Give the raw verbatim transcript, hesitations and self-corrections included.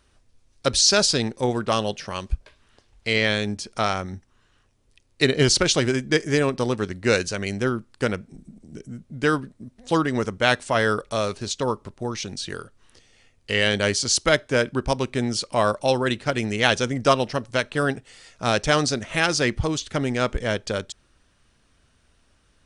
obsessing over Donald Trump, and um, it, especially if they, they don't deliver the goods. I mean, they're gonna they're flirting with a backfire of historic proportions here. And I suspect that Republicans are already cutting the ads. I think Donald Trump, in fact, Karen uh, Townsend has a post coming up at uh,